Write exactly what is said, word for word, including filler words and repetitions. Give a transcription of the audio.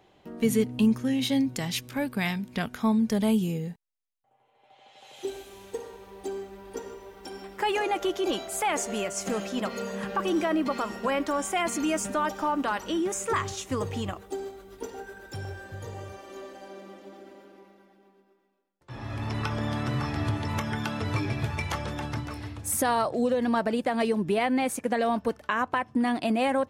Visit inclusion dash program dot com dot a u. Kayo'y nakikinig sa S B S Filipino. Pakinggan niyo pa ang kwento sa sbs dot com dot a u slash Filipino. Sa ulo ng mga balita ngayong Biyernes, ikadalawamput apat ng Enero